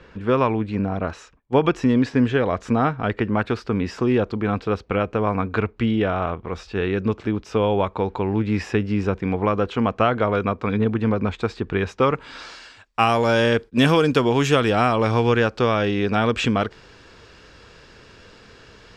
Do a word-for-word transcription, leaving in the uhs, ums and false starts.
veľa ľudí naraz. Vôbec si nemyslím, že je lacná, aj keď Maťos to myslí a tu by nám teda sprátával na grpy a proste jednotlivcov a koľko ľudí sedí za tým ovládačom a tak, ale na to nebudem mať našťastie priestor. Ale nehovorím to bohužiaľ ja, ale hovoria to aj najlepší marketing.